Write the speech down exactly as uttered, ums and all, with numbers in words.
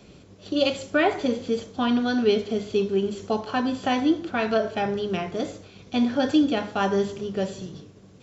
He expressed his disappointment with his siblings for publicising private family matters and hurting their father's legacy